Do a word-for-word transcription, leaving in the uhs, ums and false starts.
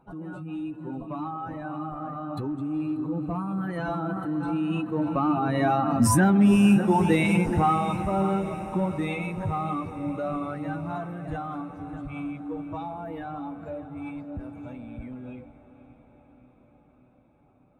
तुझी को पाया तुझी को पाया तुझी को पाया, ज़मीं को देखा फलक को देखा, खुदाया हर जा तुझी को पाया। कभी तखय्युल